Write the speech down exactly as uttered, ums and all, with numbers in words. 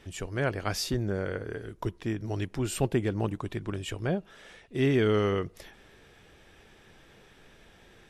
Boulogne-sur-Mer. Les racines euh, côté de mon épouse sont également du côté de Boulogne-sur-Mer. Et... Euh,